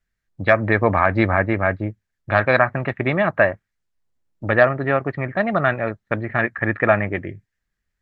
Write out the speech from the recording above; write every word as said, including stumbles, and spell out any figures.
जब देखो भाजी भाजी भाजी। घर का राशन के फ्री में आता है? बाजार में तुझे और कुछ मिलता नहीं बनाने, सब्जी खा- खरीद के लाने के लिए?